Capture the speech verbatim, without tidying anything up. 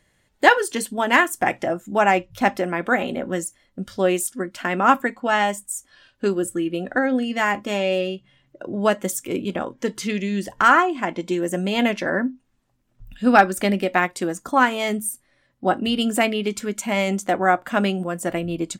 That was just one aspect of what I kept in my brain. It was employees' time off requests, who was leaving early that day, what the, you know, the to-dos I had to do as a manager, who I was going to get back to as clients, what meetings I needed to attend that were upcoming, ones that I needed to